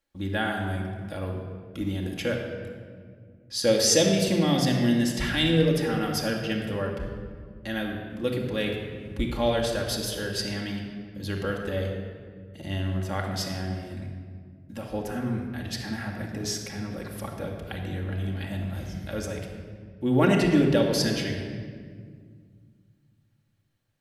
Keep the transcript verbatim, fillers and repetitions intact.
be that, and like that'll be the end of the trip. So seventy-two miles in, we're in this tiny little town outside of Jim Thorpe, and I look at Blake. We call her stepsister Sammy. It was her birthday, and we're talking to Sammy, and the whole time I just kind of had like this kind of like fucked up idea running in my head. I was, I was like, we wanted to do a double century.